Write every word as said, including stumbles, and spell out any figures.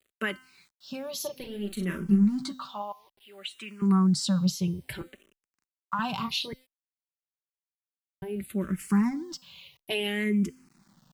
But here is something you need to know. You need to call your student loan servicing company. I actually applied for a friend, and